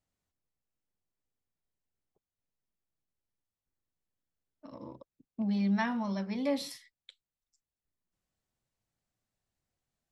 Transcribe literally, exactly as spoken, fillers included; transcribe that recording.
O- Bilmem, olabilir.